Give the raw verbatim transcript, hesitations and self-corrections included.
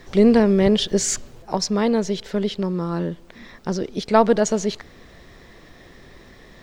blinder Mensch ist aus meiner Sicht völlig normal. Also ich glaube, dass er sich